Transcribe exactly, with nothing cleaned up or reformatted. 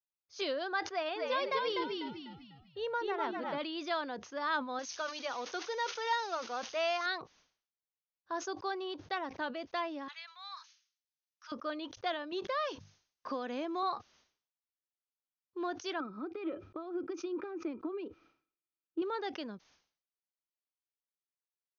週末エンジョイ旅。今ならふたり以上のツアー申し込みでお得なプランをご提案。あそこに行ったら食べたいあれも、ここに来たら見たいこれも、もちろんホテル往復新幹線込み。今だけの